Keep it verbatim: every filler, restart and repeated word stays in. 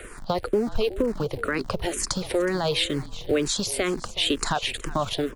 Like all people with a great capacity for elation, when she sank, she touched the bottom.